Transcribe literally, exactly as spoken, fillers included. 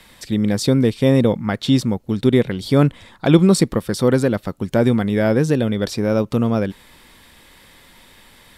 discriminación de género, machismo, cultura y religión, alumnos y profesores de la Facultad de Humanidades de la Universidad Autónoma del